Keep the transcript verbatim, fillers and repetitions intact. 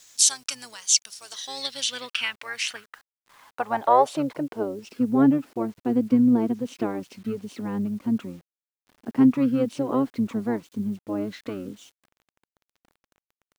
sunk in the west before the whole of his little camp were asleep. But when all seemed composed, he wandered forth by the dim light of the stars to view the surrounding country, a country he had so often traversed in his boyish days.